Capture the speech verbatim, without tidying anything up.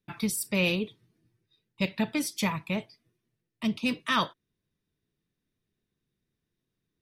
his spade, picked up his jacket, and came out